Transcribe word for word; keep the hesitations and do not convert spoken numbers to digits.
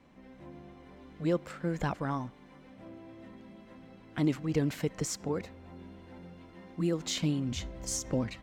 we'll prove that wrong. And if we don't fit the sport, we'll change the sport.